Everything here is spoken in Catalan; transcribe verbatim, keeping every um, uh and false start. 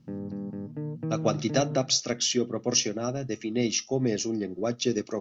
La quantitat d'abstracció proporcionada defineix com és un llenguatge de programació.